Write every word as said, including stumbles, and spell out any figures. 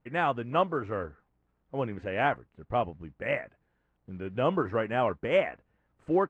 now the numbers are, I wouldn't even say average. They're probably bad. And the numbers right now are bad. Four